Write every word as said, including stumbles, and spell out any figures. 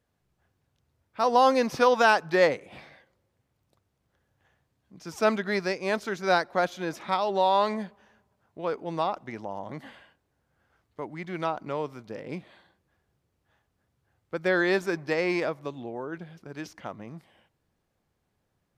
How long until that day? And to some degree, the answer to that question is how long? Well, it will not be long, but we do not know the day. But there is a day of the Lord that is coming.